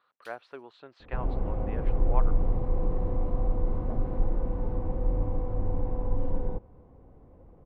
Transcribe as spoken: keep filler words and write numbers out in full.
Perhaps they will send scouts along the edge of the water.